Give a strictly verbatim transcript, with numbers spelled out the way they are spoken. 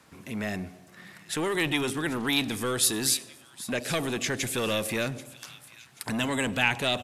Amen. So what we're going to do is we're going to read the verses that cover the Church of Philadelphia, and then we're going to back up